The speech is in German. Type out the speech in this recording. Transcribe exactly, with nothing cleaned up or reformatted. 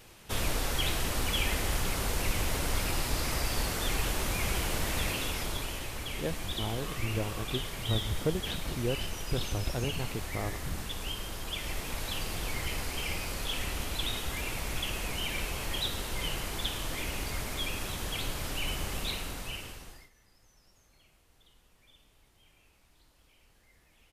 Erstmal in die Sauna ging, war sie völlig schockiert, dass dort alle nackig waren.